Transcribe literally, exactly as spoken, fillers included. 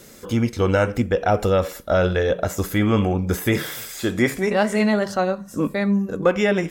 אם התלוננתי באטרף על הסופים המהונדסים של דיסני. אז הנה לך, סופים... מגיע לי.